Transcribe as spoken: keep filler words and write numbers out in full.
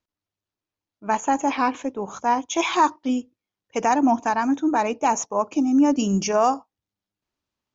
وسط حرف دختر چه حقی؟ پدر محترمتون برای دست به آب که نمیاد اینجا؟